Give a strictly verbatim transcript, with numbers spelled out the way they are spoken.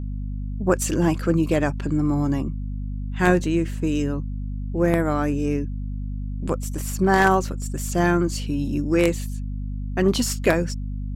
What's it like when you get up in the morning? How do you feel? Where are you? What's the smells? What's the sounds? Who are you with? And just go